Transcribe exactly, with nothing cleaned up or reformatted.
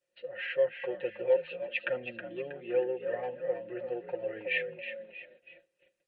are short-coated dogs which come in blue, yellow, brown or brindle coloration.